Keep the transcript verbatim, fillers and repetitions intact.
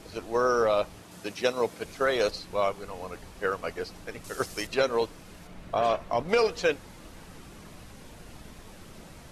as it were, uh, the General Petraeus, well, we don't want to compare him, I guess, to any earthly general, uh, a militant